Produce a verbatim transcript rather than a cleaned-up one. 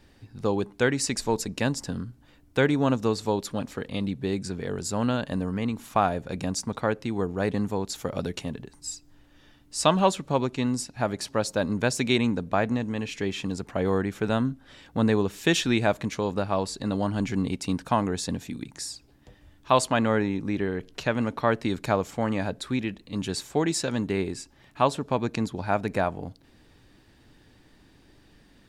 Though with thirty-six votes against him, thirty-one of those votes went for Andy Biggs of Arizona, and the remaining five against McCarthy were write-in votes for other candidates. Some House Republicans have expressed that investigating the Biden administration is a priority for them when they will officially have control of the House in the one hundred eighteenth Congress in a few weeks. House Minority Leader Kevin McCarthy of California had tweeted, in just forty-seven days, House Republicans will have the gavel.